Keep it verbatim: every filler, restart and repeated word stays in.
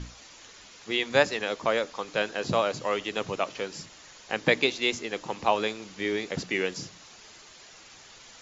We invest in the acquired content as well as original productions, and package this in a compelling viewing experience.